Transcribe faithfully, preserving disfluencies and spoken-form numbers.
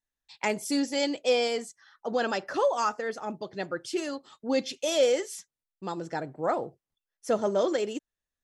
And Susan is one of my co-authors on book number two, which is Mama's Gotta Grow. So hello, ladies.